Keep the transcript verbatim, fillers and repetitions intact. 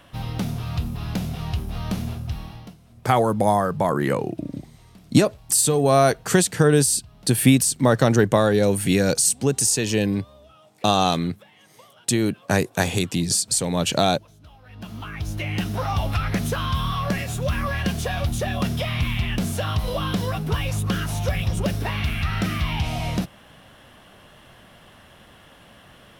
Power Bar Barrio. Yep. So uh, Chris Curtis defeats Marc-Andre Barrio via split decision. Um, dude, I, I hate these so much. Uh,